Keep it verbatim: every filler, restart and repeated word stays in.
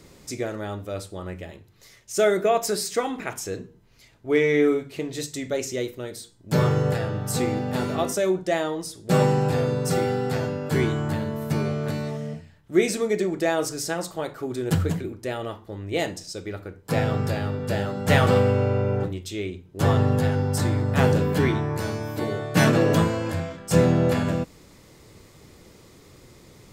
Going around verse one again. So in regard to strum pattern, we can just do basic eighth notes, one and two, and I'd say all downs, one and two and three and four. And the reason we're going to do all downs is because it sounds quite cool doing a quick little down up on the end. So it'd be like a down, down, down, down up on your G, one and two, and a three and four, and a one and two, and a